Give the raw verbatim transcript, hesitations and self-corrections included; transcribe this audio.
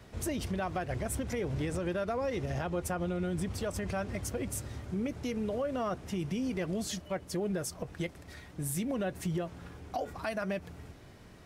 Ich bin am weiteren Gastreplay und hier ist er wieder dabei, der Herbolzheimer neunundneunzig aus dem kleinen X V X mit dem neuner T D der russischen Fraktion, das Objekt siebenhundertvier auf einer Map